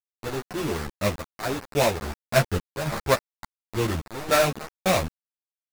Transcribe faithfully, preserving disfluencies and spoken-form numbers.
but a cooler of the highest quality at the best price. Go to Blue Nile dot com